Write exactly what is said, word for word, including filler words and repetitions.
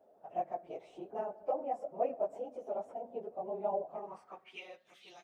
raka piersi. Natomiast moi pacjenci coraz chętniej wykonują kolonoskopię profilaktykę.